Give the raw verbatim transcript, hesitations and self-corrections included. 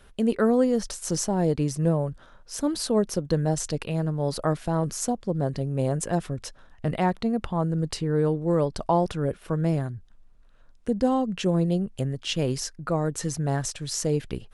In the earliest societies known, some sorts of domestic animals are found supplementing man's efforts and acting upon the material world to alter it for man. The dog joining in the chase guards his master's safety,